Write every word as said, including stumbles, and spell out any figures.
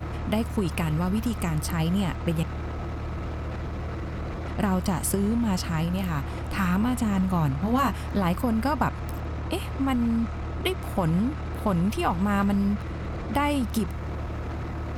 ได้คุยกันว่าวิธีการใช้เนี่ยเป็นยังไงเราจะซื้อมาใช้เนี่ยค่ะถามอาจารย์ก่อนเพราะว่าหลายคนก็แบบเอ๊ะมันได้ผลผลที่ออกมามันได้กี่